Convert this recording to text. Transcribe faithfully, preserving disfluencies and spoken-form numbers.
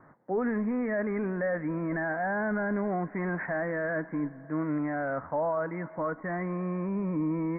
قل هي للذين آمنوا في الحياة الدنيا خالصة